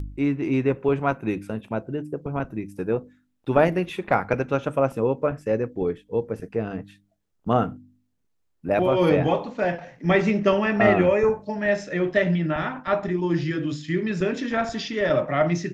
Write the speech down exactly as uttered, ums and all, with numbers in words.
e, e depois Matrix. Antes Matrix, depois Matrix, entendeu? Tu vai identificar. Cada episódio vai falar assim: opa, esse é depois. Opa, esse aqui é antes. Mano, leva Pô, fé. Eu boto fé. Mas então é melhor ah. eu, comece, eu terminar a trilogia dos filmes antes de assistir ela, pra me